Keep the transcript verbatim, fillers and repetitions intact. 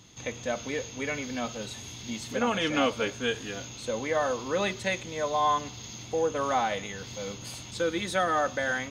picked up. We we don't even know if those these fit. We don't even know if they fit yet. So we are really taking you along for the ride here, folks. So these are our bearings.